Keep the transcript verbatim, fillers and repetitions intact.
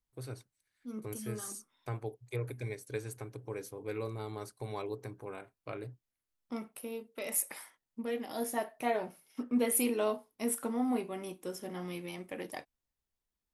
cosas. Entiendo. Entonces, tampoco quiero que te me estreses tanto por eso. Velo nada más como algo temporal, ¿vale? Ok, pues, bueno, o sea, claro, decirlo es como muy bonito, suena muy bien, pero ya